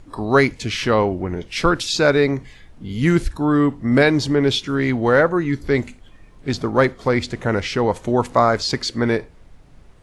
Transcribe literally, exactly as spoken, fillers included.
great to show when a church setting, youth group, men's ministry, wherever you think is the right place to kind of show a four, five, six minute